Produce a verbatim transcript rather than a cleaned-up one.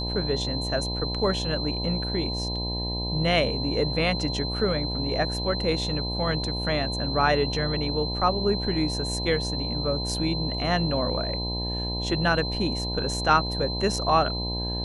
provisions has proportionately increased. Nay, the advantage accruing from the exportation of corn to France and rye to Germany will probably produce a scarcity in both Sweden and Norway. Should not a peace put a stop to it this autumn,